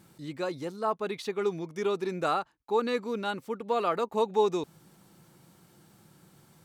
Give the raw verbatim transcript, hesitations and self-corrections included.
ಈಗ ಎಲ್ಲಾ ಪರೀಕ್ಷೆಗಳು ಮುಗ್ದಿರೋದ್ರಿಂದ ಕೊನೆಗೂ ನಾನ್ ಫುಟ್ಬಾಲ್ ಆಡೋಕ್ ಹೋಗ್ಬೋದು.